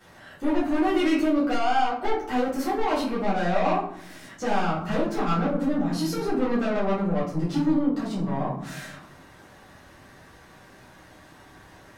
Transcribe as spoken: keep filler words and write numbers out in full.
제가 보내드릴 테니까 꼭 다이어트 성공하시길 바라요. 자, 다이어트 안 하고 그냥 맛있어서 보내달라고 하는 것 같은데 기분 탓인가?